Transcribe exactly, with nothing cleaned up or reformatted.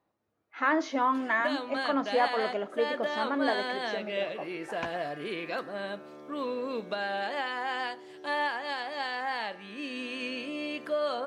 Han Seong-nan es conocida por lo que los críticos llaman la descripción de K-pop.